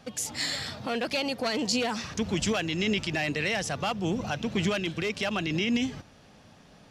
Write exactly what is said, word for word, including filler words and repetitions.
Ondokeni kwa njia. Hatukujua ni nini kinaendelea sababu hatukujua ni break ama ni nini.